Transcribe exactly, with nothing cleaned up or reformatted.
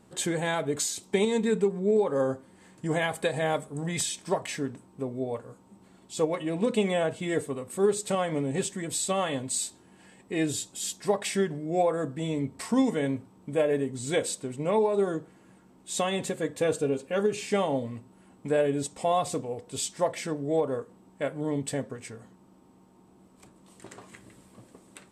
To have expanded the water, you have to have restructured the water. So what you're looking at here for the first time in the history of science is structured water being proven that it exists. There's no other scientific test that has ever shown that it is possible to structure water at room temperature.